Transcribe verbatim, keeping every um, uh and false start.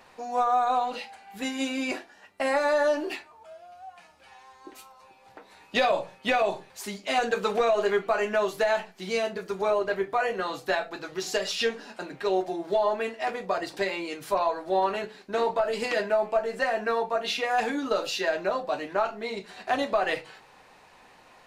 World, the end. Yo, yo, it's the end of the world, everybody knows that. The end of the world, everybody knows that. With the recession and the global warming, everybody's paying for a warning. Nobody here, nobody there, nobody share. Who loves share? Nobody, not me. Anybody?